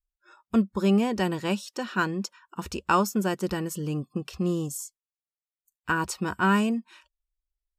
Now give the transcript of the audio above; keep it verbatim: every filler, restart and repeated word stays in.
und bringe deine rechte Hand auf die Außenseite deines linken Knies. Atme ein,